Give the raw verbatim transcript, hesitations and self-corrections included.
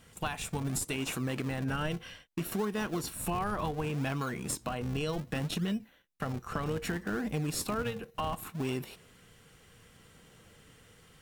Flash Woman stage from Mega Man nine. Before that was Far Away Memories by Neil Benjamin from Chrono Trigger, and we started off with